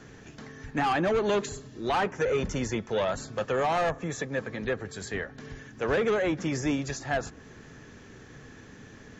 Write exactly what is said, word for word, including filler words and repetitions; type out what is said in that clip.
Now, I know it looks like the A T Z Plus, but there are a few significant differences here. The regular A T Z just has